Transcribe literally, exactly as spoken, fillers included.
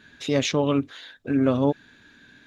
فيها شغل اللي هو